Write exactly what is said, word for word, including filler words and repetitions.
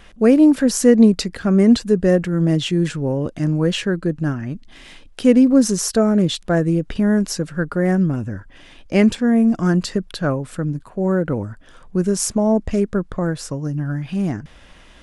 Waiting for Sydney to come into the bedroom as usual and wish her good night, Kitty was astonished by the appearance of her grandmother, entering on tiptoe from the corridor with a small paper parcel in her hand.